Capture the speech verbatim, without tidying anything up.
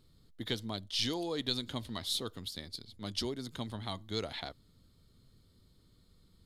Because my joy doesn't come from my circumstances. My joy doesn't come from how good I have.